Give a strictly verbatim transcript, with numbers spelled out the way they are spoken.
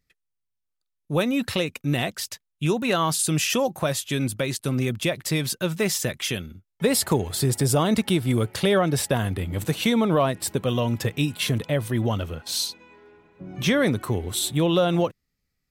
When you click Next, you'll be asked some short questions based on the objectives of this section. This course is designed to give you a clear understanding of the human rights that belong to each and every one of us. During the course, you'll learn what